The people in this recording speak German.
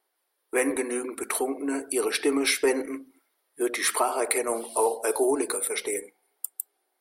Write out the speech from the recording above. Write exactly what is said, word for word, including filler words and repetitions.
Wenn genügend Betrunkene ihre Stimme spenden, wird die Spracherkennung auch Alkoholiker verstehen.